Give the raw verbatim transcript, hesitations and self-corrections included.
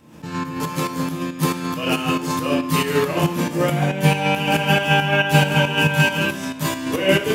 but I'm stuck here on the grass, where the